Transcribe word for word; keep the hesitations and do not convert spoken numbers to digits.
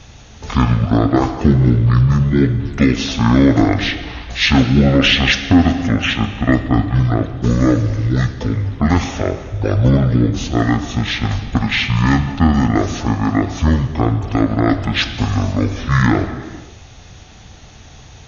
que durará como mínimo doce horas. Según los expertos, se trata de una prueba muy compleja. Manuel González es el presidente de la Federación Cántabra de Espeleología.